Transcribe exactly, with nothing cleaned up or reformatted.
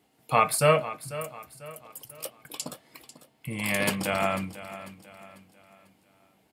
pops up, pops up, pops up, pops up, and um,